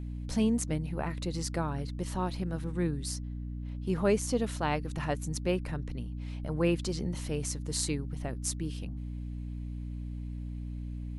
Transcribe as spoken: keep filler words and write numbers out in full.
Plainsmen who acted as guide bethought him of a ruse. He hoisted a flag of the Hudson's Bay Company and waved it in the face of the Sioux without speaking.